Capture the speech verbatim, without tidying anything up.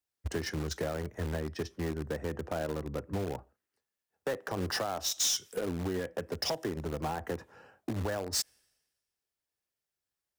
competition was going, and they just knew that they had to pay a little bit more. That contrasts uh, where at the top end of the market, well